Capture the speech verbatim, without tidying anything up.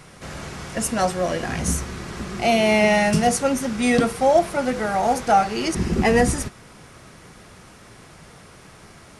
It smells really nice. And this one's the Beautiful for the girls, doggies. And this is